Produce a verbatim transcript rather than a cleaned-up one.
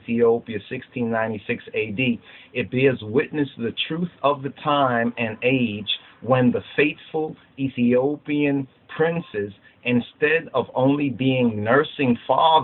Ethiopia, sixteen ninety-six A D. It bears witness to the truth of the time and age when the faithful Ethiopian princes, instead of only being nursing fathers,